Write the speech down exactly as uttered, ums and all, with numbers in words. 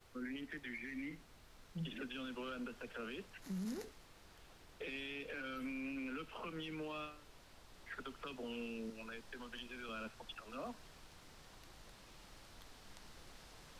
l'unité du génie, mmh. qui se dit en hébreu Andasakravit. Mmh. Et euh, le premier mois, d'octobre, on, on a été mobilisé dans la frontière nord.